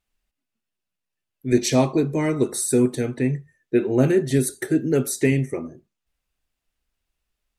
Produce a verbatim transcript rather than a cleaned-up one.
The chocolate bar looked so tempting that Leonard just couldn't abstain from it.